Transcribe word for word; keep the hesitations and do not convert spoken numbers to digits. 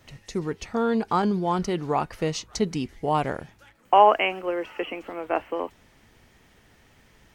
to return unwanted rockfish to deep water. All anglers fishing from a vessel